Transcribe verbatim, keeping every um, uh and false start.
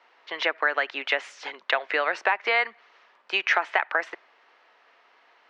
relationship where like you just don't feel respected? Do you trust that person